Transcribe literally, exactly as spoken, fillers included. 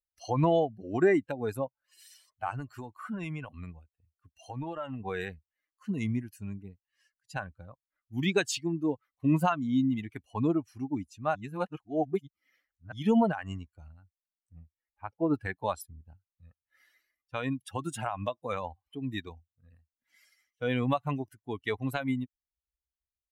번호 몰에 있다고 해서 나는 그거 큰 의미는 없는 것 같아요. 그 번호라는 거에 큰 의미를 두는 게 그렇지 않을까요? 우리가 지금도 공삼이이 님 이렇게 번호를 부르고 있지만 이세가 뭐 이름은 아니니까 네, 바꿔도 될 것 같습니다. 네. 저희는 저도 잘 안 바꿔요. 쫑디도. 네. 저희는 음악 한 곡 듣고 올게요. 공삼이이 님.